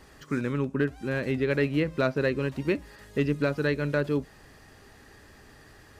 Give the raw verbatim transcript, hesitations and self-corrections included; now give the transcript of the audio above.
খুলে নেবেন। উপরের এই জায়গাটায় গিয়ে প্লাসের আইকনে টিপে এই যে প্লাসের আইকনটা আছে